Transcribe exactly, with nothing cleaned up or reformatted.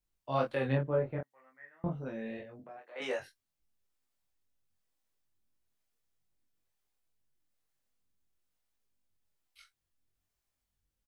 O tener, por ejemplo, por lo menos eh, un paracaídas.